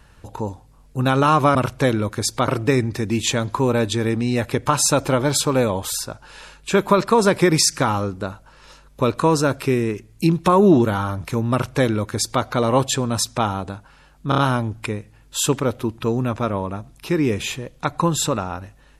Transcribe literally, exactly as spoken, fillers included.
Una lava a martello che spardente, dice ancora Geremia, che passa attraverso le ossa, cioè qualcosa che riscalda, qualcosa che impaura, anche un martello che spacca la roccia e una spada, ma anche, soprattutto, una parola che riesce a consolare,